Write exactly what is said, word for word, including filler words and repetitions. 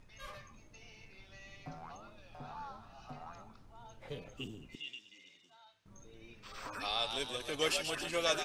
Ah, lembra que eu gosto muito de jogador.